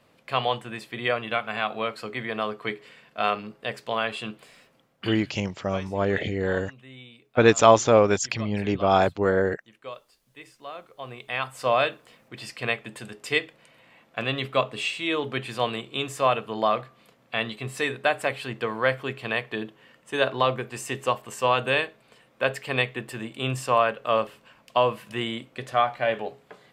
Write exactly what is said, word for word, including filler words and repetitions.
come onto this video and you don't know how it works, I'll give you another quick um, explanation. Where you came from, basically, why you're here. The, but it's um, also this community vibe where... You've got this lug on the outside, which is connected to the tip. And then you've got the shield, which is on the inside of the lug. And you can see that that's actually directly connected. See that lug that just sits off the side there? That's connected to the inside of, of the guitar cable.